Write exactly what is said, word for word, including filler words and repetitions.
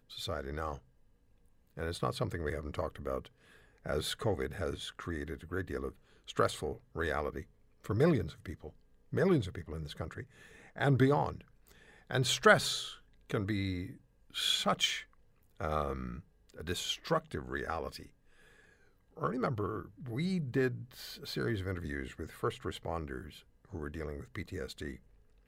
society now. And it's not something we haven't talked about, as COVID has created a great deal of stressful reality for millions of people, millions of people in this country and beyond. And stress can be such um, a destructive reality. I remember we did a series of interviews with first responders who were dealing with P T S D.